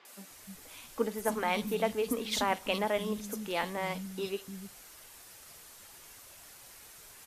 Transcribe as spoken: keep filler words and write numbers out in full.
Gut, das ist auch mein Fehler gewesen. Ich schreibe generell nicht so gerne ewig